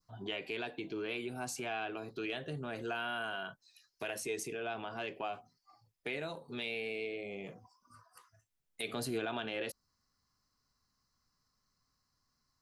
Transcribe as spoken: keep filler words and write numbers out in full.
ya que la actitud de ellos hacia los estudiantes no es la, para así decirlo, la más adecuada. Pero me he conseguido la manera